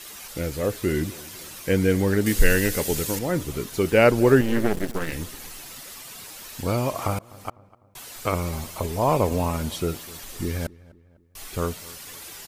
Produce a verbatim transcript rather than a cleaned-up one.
as our food, and then we're going to be pairing a couple different wines with it. So, Dad, what are you going to be bringing? Well, I, I, uh, a lot of wines that you have, Turk.